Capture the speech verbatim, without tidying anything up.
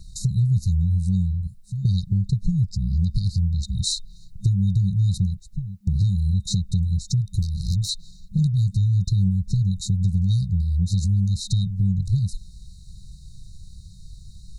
For everything I have learned, from that worked a character in the packing business, though we don't have much people here except in our street colleagues, and about the only time our products are given Latin names is around the State Board of Health.